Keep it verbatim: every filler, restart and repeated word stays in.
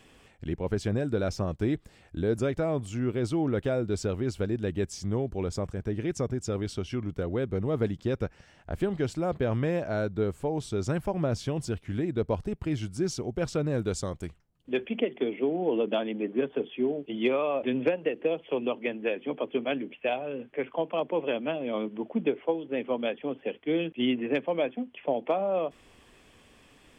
Les professionnels de la santé, le directeur du réseau local de services Vallée de la Gatineau pour le Centre intégré de santé et de services sociaux de l'Outaouais, Benoît Valiquette, affirme que cela permet à de fausses informations de circuler et de porter préjudice au personnel de santé. Depuis quelques jours, là, dans les médias sociaux, il y a une veine d'État sur l'organisation, particulièrement l'hôpital, que je comprends pas vraiment. Il y a beaucoup de fausses informations circulent, puis des informations qui font peur.